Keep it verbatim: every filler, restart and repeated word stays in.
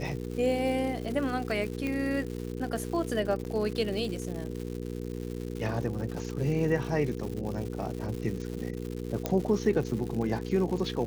えー、えでもなんか野球なんかスポーツで学校行けるのいいですね。いやーでもなんかそれで入るともうなんかなんていうんですかね、高校生活僕もう野球のことしか